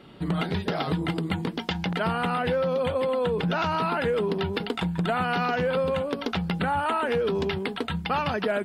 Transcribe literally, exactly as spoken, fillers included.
ìmàníjàrú. láàárẹ̀ o láàárẹ̀ o láàárẹ̀ o láàárẹ̀ o máa jẹ́